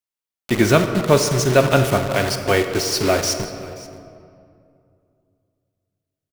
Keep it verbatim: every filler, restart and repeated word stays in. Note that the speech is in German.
Die gesamten Kosten sind am Anfang eines Projektes zu leisten.